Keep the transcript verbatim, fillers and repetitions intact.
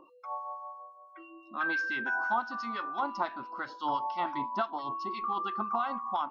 Let me see. The quantity of one type of crystal can be doubled to equal the combined quantity